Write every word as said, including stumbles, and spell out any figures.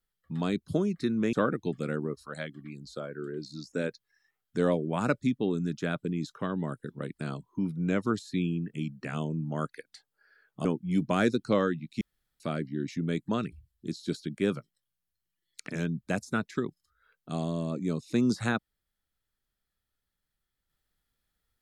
My point in the article that I wrote for Hagerty Insider is, is that there are a lot of people in the Japanese car market right now who've never seen a down market. You know, you buy the car, you keep it five years, you make money. It's just a given. And that's not true. Uh, you know, things happen.